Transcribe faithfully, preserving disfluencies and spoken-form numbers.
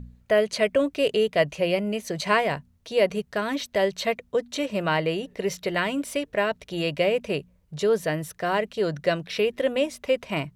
तलछटों के एक अध्ययन ने सुझाया कि अधिकांश तलछट उच्च हिमालयी क्रिस्टलाइन से प्राप्त किए गए थे जो ज़ंस्कार के उद्गम क्षेत्र में स्थित हैं।